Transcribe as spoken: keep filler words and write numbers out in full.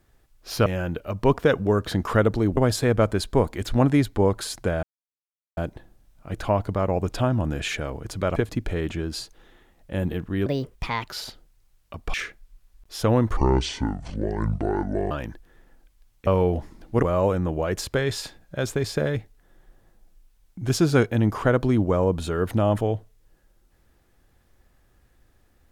So, and a book that works incredibly, what do I say about this book? It's one of these books that, that I talk about all the time on this show. It's about fifty pages, and it really packs a punch. So impressive, line by line. Oh, what well in the white space, as they say. This is a, an incredibly well-observed novel.